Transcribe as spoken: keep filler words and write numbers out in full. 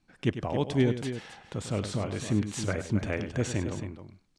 gebaut wird. Das also alles im zweiten Teil der Sendung.